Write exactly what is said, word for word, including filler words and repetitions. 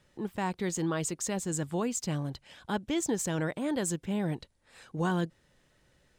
factors in my success as a voice talent, a business owner, and as a parent. While a